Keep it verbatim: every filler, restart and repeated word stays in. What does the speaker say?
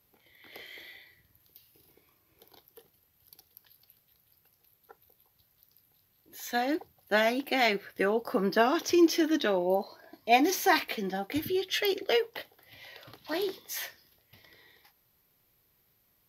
So there you go, they all come darting to the door. In a second I'll give you a treat, Luke. Wait.